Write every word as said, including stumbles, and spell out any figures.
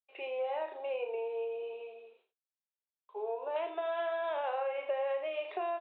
Pierre Mimi, come mai ve ne